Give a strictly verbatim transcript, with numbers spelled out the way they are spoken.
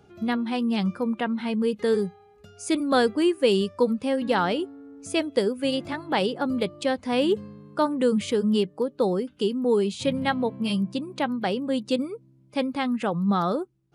năm hai nghìn không trăm hai mươi tư. Xin mời quý vị cùng theo dõi, xem tử vi tháng bảy âm lịch cho thấy con đường sự nghiệp của tuổi Kỷ Mùi sinh năm một nghìn chín trăm bảy mươi chín, thanh thang rộng mở.